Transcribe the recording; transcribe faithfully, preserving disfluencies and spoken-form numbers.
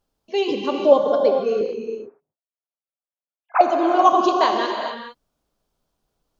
ซี่ทำตัวปกติดีใครจะไปรู้ว่าเขาคิดแบบนั้น